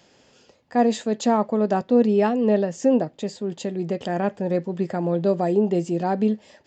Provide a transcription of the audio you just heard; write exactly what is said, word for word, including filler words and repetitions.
care își făcea acolo datoria, nelăsând accesul celui declarat în Republica Moldova indezirabil,